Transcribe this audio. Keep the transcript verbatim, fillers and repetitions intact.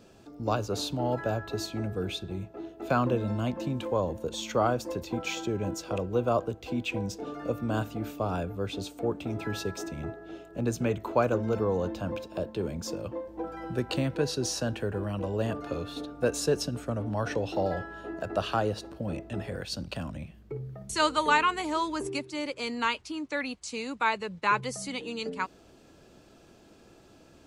lies a small Baptist university founded in nineteen twelve that strives to teach students how to live out the teachings of Matthew five, verses fourteen through sixteen, and has made quite a literal attempt at doing so. The campus is centered around a lamppost that sits in front of Marshall Hall at the highest point in Harrison County. So the light on the hill was gifted in nineteen thirty-two by the Baptist Student Union Council.